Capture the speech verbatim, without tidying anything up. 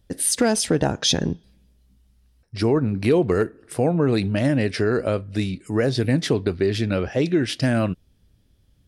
It's stress reduction. Jordan Gilbert, formerly manager of the residential division of Hagerstown